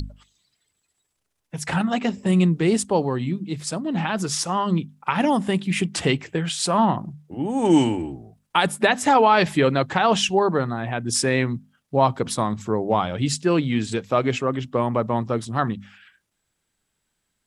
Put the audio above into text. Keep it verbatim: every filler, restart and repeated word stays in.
It's kind of like a thing in baseball where you, if someone has a song, I don't think you should take their song. Ooh. I, that's how I feel. Now, Kyle Schwarber and I had the same walk-up song for a while. He still uses it, Thuggish, Ruggish, Bone by Bone Thugs and Harmony.